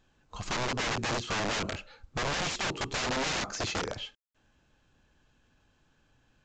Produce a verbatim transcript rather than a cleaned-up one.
Kafamda deli deli sorular var. Bana işte o tutarlılığı aksi şeyler.